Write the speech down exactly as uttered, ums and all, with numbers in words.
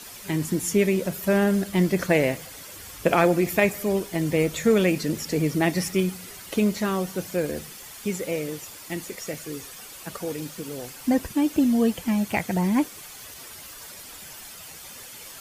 and sincerely affirm and declare that I will be faithful and bear true allegiance to His Majesty, King Charles the Third, his heirs and successors, according to law.นึกให้ตีมวยคายกากระดาษ